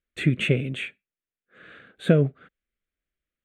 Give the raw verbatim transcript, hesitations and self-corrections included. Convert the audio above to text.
to change. So